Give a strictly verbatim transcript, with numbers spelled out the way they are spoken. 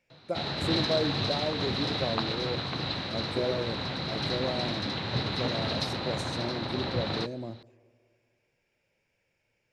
Tá, você não vai dar o devido valor àquela, àquela, àquela situação, aquele problema.